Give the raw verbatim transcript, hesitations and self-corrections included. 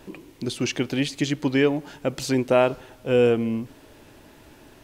das suas características e poderem apresentar um,